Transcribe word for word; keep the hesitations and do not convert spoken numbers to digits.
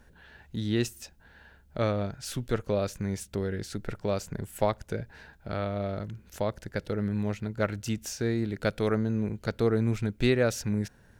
есть э, супер классные истории, супер классные факты, э, факты, которыми можно гордиться или которыми, ну, которые нужно переосмыслить.